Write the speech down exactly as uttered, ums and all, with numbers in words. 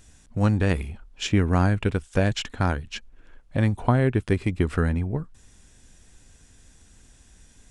One day, she arrived at a thatched cottage and inquired if they could give her any work.